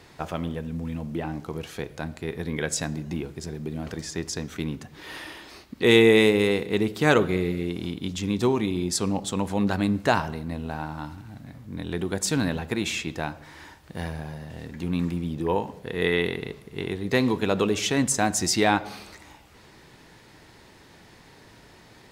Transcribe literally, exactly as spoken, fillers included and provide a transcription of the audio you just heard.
La famiglia del Mulino Bianco, perfetta, anche ringraziando Dio, che sarebbe di una tristezza infinita. E, ed è chiaro che i, i genitori sono, sono fondamentali nell'educazione e nella crescita eh, di un individuo, e, e ritengo che l'adolescenza anzi sia